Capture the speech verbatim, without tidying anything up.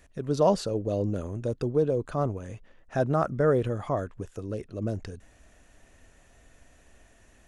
It was also well known that the widow Conway had not buried her heart with the late lamented.